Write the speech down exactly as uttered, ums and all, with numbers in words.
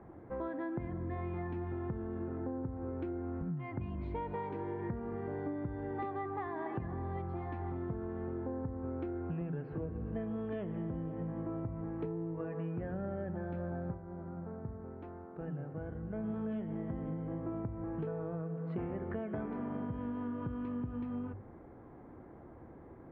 പലവർണ്ണങ്ങൾ നാം ചേർക്കണം.